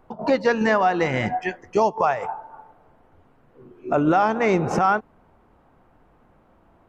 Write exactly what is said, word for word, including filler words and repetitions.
के चलने वाले हैं चौपाए। अल्लाह ने इंसान